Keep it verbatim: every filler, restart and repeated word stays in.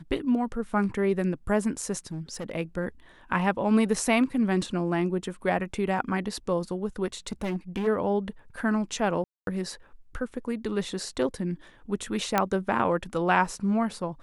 A bit more perfunctory than the present system, said Egbert. I have only the same conventional language of gratitude at my disposal with which to thank dear old Colonel Chettle for his perfectly delicious Stilton, which we shall devour to the last morsel,